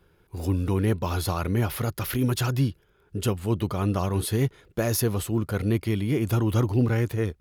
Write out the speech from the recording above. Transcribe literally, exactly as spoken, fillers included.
غنڈوں نے بازار میں افراتفری مچا دی جب وہ دکانداروں سے پیسے وصول کرنے کے لیے ادھر ادھر گھوم رہے تھے۔